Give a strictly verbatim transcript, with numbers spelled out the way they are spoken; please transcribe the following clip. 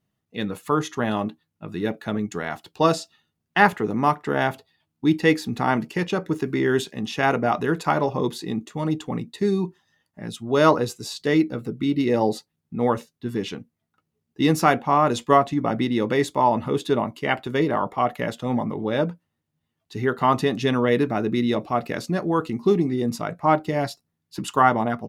in the first round of the upcoming draft. Plus, after the mock draft, we take some time to catch up with the Bears and chat about their title hopes in twenty twenty-two, as well as the state of the B D L's North Division. The Inside Pod is brought to you by B D O Baseball and hosted on Captivate, our podcast home on the web. To hear content generated by the B D O Podcast Network, including the Inside Podcast, subscribe on Apple